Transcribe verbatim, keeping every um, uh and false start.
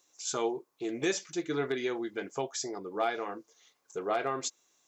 So in this particular video, we've been focusing on the right arm. If the right arm